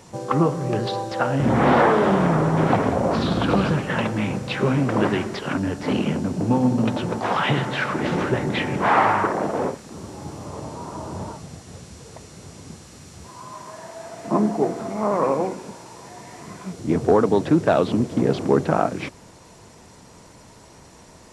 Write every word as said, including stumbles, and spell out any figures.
glorious time, so that I may join with eternity in a moment of quiet reflection. Uncle Carl. The affordable two thousand Kia Sportage.